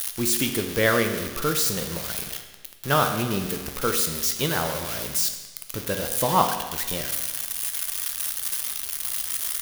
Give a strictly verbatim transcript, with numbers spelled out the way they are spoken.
We speak of bearing a person in mind, not meaning that the person is in our minds, but that a thought began.